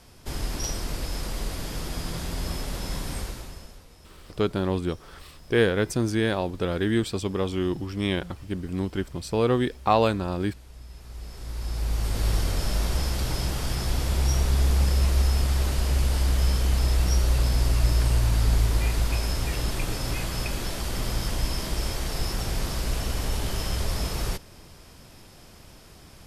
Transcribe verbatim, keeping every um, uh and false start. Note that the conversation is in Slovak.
To je ten rozdiel. Tie recenzie, alebo teda reviews sa zobrazujú už nie ako keby vnútri v tom sellerovi, ale na list.